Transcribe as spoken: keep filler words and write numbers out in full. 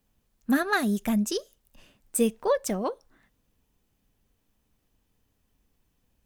まあまあいい感じ？絶好調？